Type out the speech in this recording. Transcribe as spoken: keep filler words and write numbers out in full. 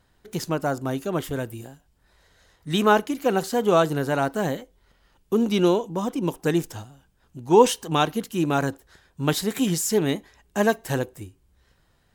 قسمت آزمائی کا مشورہ دیا۔ لی مارکیٹ کا نقشہ جو آج نظر آتا ہے ان دنوں بہت ہی مختلف تھا۔ گوشت مارکیٹ کی عمارت مشرقی حصے میں الگ تھلگ تھی۔